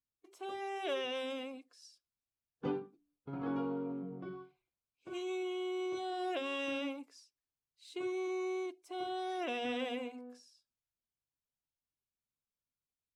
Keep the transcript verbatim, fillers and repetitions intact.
takes. He aches, she takes.